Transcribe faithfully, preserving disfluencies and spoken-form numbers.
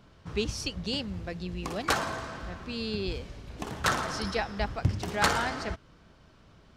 basic game bagi Wii kan. Tapi sejak mendapat kecederaan